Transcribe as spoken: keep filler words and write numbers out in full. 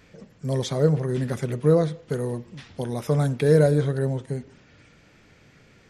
No lo sabemos porque tienen que hacerle pruebas, pero por la zona en que era y eso creemos que,